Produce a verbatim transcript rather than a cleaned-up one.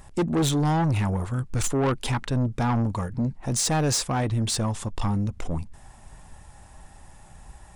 It was long, however, before Captain Baumgarten had satisfied himself upon the point.